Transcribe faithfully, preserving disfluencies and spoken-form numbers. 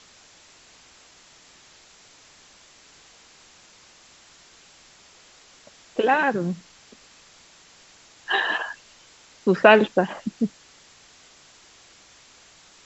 Claro, su salsa.